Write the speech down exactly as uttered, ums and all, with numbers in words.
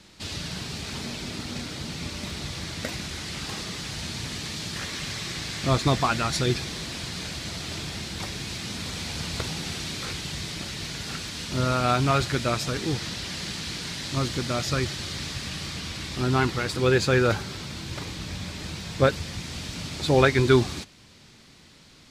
Oh, it's not bad that side. Uh, not as good that side. Oh, not as good that side. I'm not impressed with this either. But that's all I can do.